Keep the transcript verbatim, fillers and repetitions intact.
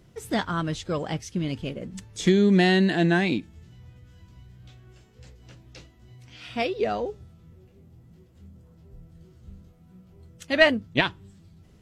Is the Amish girl excommunicated? Two men a night. Hey, yo. Hey, Ben. Yeah.